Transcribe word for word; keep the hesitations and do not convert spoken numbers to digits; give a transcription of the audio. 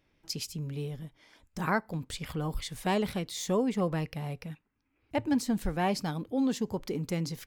stimuleren. Daar komt psychologische veiligheid sowieso bij kijken. Edmondson verwijst naar een onderzoek op de intensive